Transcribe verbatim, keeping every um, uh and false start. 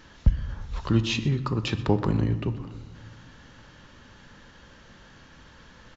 включи крутит попой на ютуб